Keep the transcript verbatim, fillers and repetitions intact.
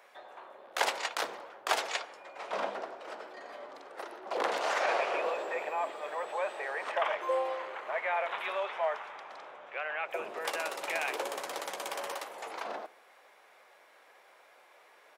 Kilo's taking off from the northwest here, incoming. I got him, Kilo's marked. Gunner, knock those birds out of the sky.